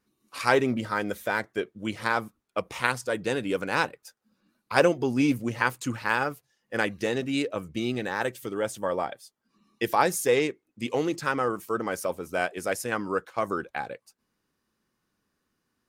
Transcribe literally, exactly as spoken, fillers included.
hiding behind the fact that we have a past identity of an addict. I don't believe we have to have an identity of being an addict for the rest of our lives. If I say the only time I refer to myself as that is I say I'm a recovered addict.